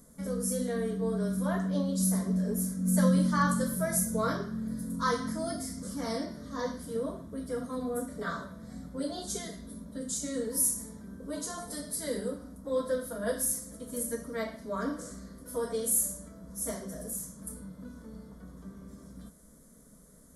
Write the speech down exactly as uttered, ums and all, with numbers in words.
The auxiliary modal verb in each sentence. So we have the first one, I could, can help you with your homework now. We need you to choose which of the two modal verbs it is the correct one for this sentence.